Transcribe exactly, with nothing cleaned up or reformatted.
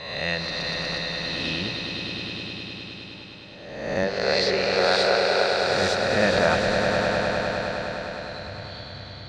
and E, and I see, and